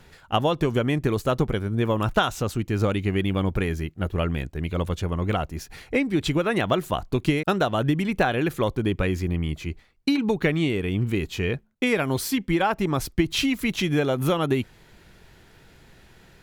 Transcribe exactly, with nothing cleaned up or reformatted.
A volte ovviamente lo Stato pretendeva una tassa sui tesori che venivano presi, naturalmente, mica lo facevano gratis, e in più ci guadagnava il fatto che andava a debilitare le flotte dei paesi nemici. Il bucaniere, invece, erano sì pirati ma specifici della zona dei